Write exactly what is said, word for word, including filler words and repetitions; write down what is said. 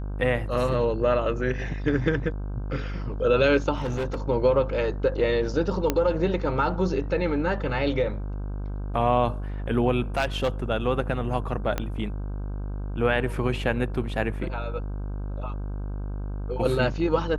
اهدى اه سنة. والله العظيم. ولا لعبة صح ازاي تخنق جارك، آه، الت- يعني ازاي تخنق جارك دي اللي كان معاك الجزء التاني منها كان عيل جامد. اه، اللي هو اللي بتاع الشط ده، اللي هو ده كان الهاكر بقى اللي فينا، اللي هو عارف يخش على النت ومش عارف ايه. على ده. آه. ولا وفي في واحدة